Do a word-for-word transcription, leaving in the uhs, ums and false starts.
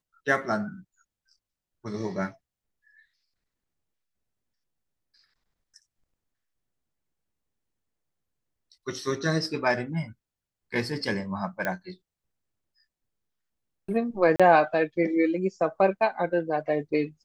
क्या प्लान होगा? कुछ सोचा है इसके बारे में? कैसे चले वहां पर आके? मुझे मजा आता है ट्रेन में, लेकिन सफर का आनंद आता है ट्रेन